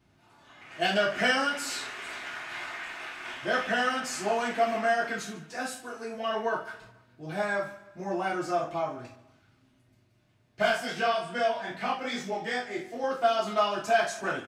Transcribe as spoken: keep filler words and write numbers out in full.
And their parents, their parents, low-income Americans who desperately want to work, will have more ladders out of poverty. Pass this jobs bill and companies will get a four thousand dollar tax credit.